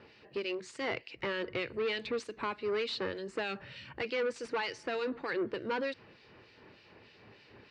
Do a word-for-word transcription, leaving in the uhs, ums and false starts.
getting sick, and it re-enters the population. And so, again, this is why it's so important that mothers